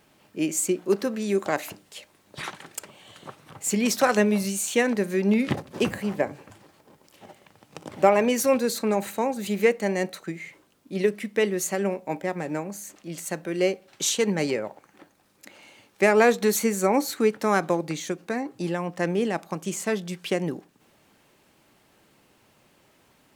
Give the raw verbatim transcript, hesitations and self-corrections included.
et c'est autobiographique. C'est l'histoire d'un musicien devenu écrivain. Dans la maison de son enfance vivait un intrus. Il occupait le salon en permanence. Il s'appelait Schienmayer. Vers l'âge de seize ans, souhaitant aborder Chopin, il a entamé l'apprentissage du piano.